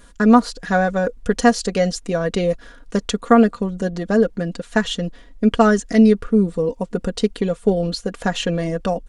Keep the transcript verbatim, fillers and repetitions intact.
I must, however, protest against the idea that to chronicle the development of fashion implies any approval of the particular forms that fashion may adopt.